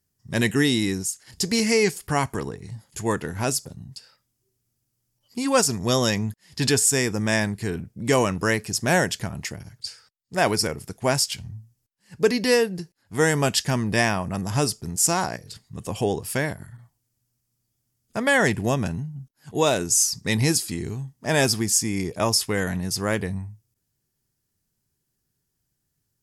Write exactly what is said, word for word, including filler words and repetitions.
and agrees to behave properly toward her husband. He wasn't willing to just say the man could go and break his marriage contract. That was out of the question. But he did very much come down on the husband's side of the whole affair. A married woman was, in his view, and as we see elsewhere in his writing,